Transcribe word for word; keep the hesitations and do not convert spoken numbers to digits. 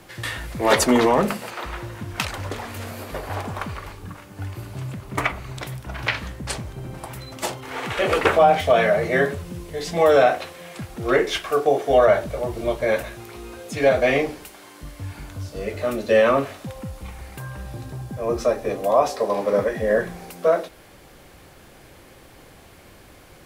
Let's move on. Hit with the flashlight right here. Here's some more of that rich purple fluorite that we've been looking at. See that vein? See, it comes down. It looks like they've lost a little bit of it here, but